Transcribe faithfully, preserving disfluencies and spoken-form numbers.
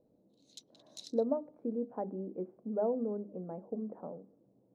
Lemak Cili Padi is well known in my hometown